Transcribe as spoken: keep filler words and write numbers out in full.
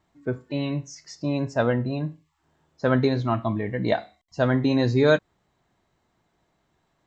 fifteen, sixteen, seventeen. seventeen is not completed. Yeah, seventeen is here.